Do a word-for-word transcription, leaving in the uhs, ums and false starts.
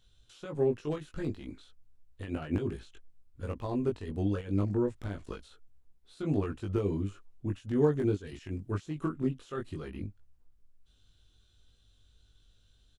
several choice paintings, and I noticed that upon the table lay a number of pamphlets, similar to those which the organization were secretly circulating.